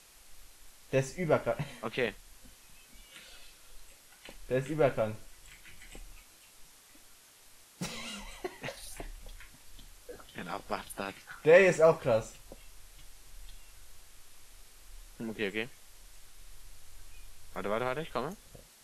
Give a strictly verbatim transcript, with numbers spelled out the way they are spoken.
Der ist überkrank. Okay. Der ist überkrank. Genau, Bastard. Der hier ist auch krass. Okay, okay. Warte, warte, warte, ich komme.